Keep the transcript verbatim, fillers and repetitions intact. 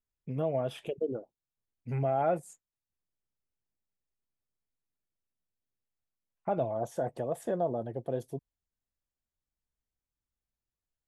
Não acho que é melhor. Mas, ah não, essa, aquela cena lá, né, que aparece tudo.